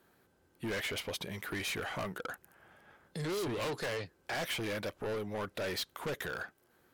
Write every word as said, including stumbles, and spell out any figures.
you actually are supposed to increase your hunger. Ooh, so you okay. actually end up rolling more dice quicker